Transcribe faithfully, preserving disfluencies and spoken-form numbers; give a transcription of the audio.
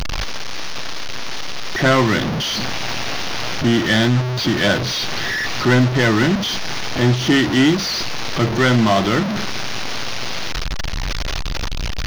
parents, E N T S, grandparents, and she is a grandmother.